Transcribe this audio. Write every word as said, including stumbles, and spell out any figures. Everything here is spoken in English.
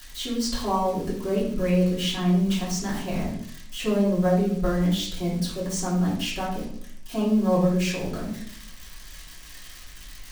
She was tall, with a great braid of shining chestnut hair, showing ruddy burnished tints where the sunlight struck it, hanging over her shoulder.